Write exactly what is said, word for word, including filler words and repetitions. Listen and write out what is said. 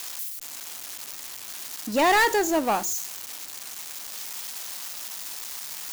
Я рада за вас.